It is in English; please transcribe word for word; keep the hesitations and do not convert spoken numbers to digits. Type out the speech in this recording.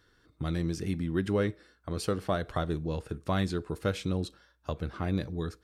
My name is A B Ridgway. I'm a certified private wealth advisor, professionals helping high net worth